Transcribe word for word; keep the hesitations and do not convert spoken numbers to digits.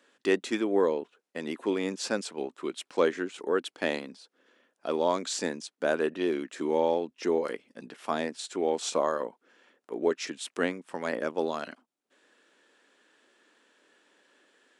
dead to the world and equally insensible to its pleasures or its pains, I long since bade adieu to all joy and defiance to all sorrow, but what should spring from my Evelina.